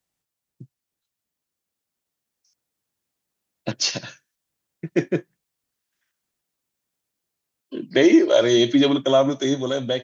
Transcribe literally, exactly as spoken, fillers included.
अच्छा। नहीं, अरे एपीजे अब्दुल कलाम ने तो यही बोला है, मैं